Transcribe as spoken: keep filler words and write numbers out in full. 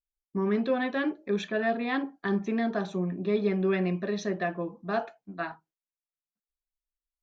Momentu honetan Euskal Herrian antzinatasun gehien duen enpresetako bat da.